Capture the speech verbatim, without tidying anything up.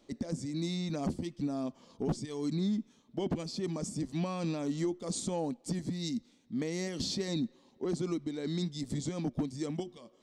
États-Unis, en Afrique, en Océanie, bon brancher massivement dans Yokason T V, meilleure chaîne, où est-ce que le Mingi Vision me continue en boca.